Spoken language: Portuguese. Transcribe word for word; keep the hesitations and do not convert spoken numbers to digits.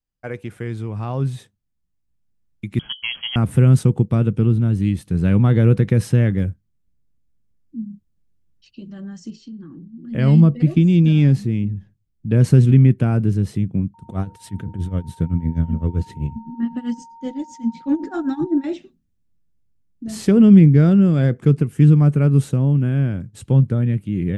cara que fez o House e que na França ocupada pelos nazistas. Aí uma garota que é cega. Hum, Acho que ainda não assisti, não. Mas É é uma pequenininha, interessante. assim, dessas limitadas, assim, com quatro, cinco episódios, se eu não me engano, algo assim. Mas parece interessante. Como que é o nome mesmo? Da Se eu não me engano, é porque eu tra- fiz uma tradução, né, espontânea aqui.